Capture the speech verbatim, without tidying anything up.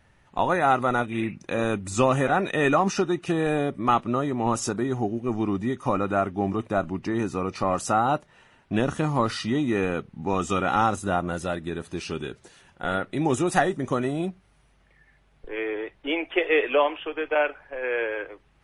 آقای اروند، ظاهراً اعلام شده که مبنای محاسبه حقوق ورودی کالا در گمرک در بودجه هزار و چهارصد نرخ حاشیه بازار ارز در نظر گرفته شده. این موضوع تایید می‌کنی؟ این که اعلام شده در